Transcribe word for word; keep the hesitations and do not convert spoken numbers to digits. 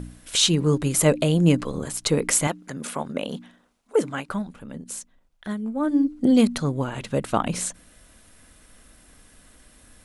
if she will be so amiable as to accept them from me, with my compliments, and one little word of advice.